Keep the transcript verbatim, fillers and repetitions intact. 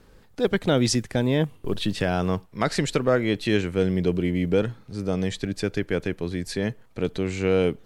To je pekná vizitka, nie? Určite áno. Maxim Štrbák je tiež veľmi dobrý výber z danej štyridsiatej piatej pozície, pretože